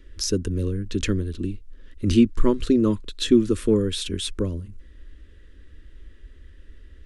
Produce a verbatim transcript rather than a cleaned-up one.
said the miller determinedly, and he promptly knocked two of the foresters sprawling.